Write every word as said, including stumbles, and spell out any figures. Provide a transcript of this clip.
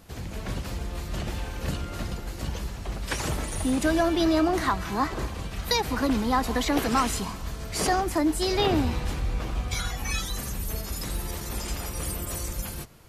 宇宙佣兵联盟考核，最符合你们要求的生死冒险，生存几率。